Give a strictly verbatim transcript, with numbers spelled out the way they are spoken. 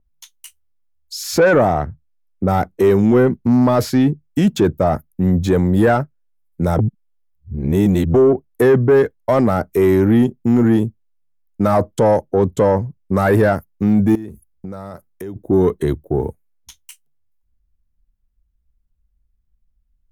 Sarah na-enwe mmasị icheta njem ya na Benin bụ ebe ọ na-eri nri na-atọ ụtọ n'ahịa ndị na-ekwo ekwo.